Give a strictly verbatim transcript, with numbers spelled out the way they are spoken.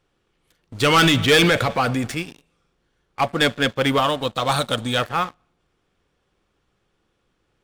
जवानी जेल में खपा दी थी, अपने अपने परिवारों को तबाह कर दिया था।